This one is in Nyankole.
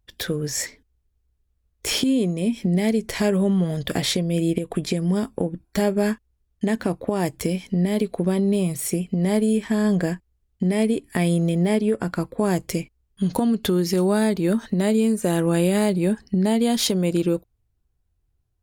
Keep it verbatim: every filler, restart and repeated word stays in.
butuuzi. Tihiine nari tihariho omuntu ashemereire kugemwa obutaba n'akakwate nari kuba n'ensi nari ihanga nari aine naryo akakwate nk'omutuuze waaryo nari enzaarwa yaaryo nari ashemereirwe